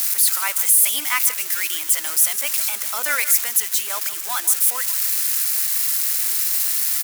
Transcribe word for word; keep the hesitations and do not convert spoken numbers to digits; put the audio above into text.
prescribe the same active ingredients in Ozempic and other expensive G L P ones for